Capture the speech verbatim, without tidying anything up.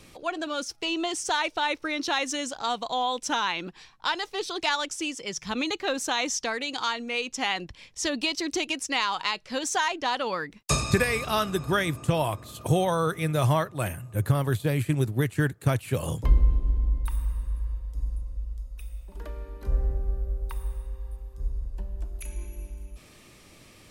One of the most famous sci-fi franchises of all time. Unofficial Galaxies is coming to Kosai starting on May tenth. So get your tickets now at kosai dot org. Today on The Grave Talks, Horror in the Heartland, a conversation with Richard Cutshall.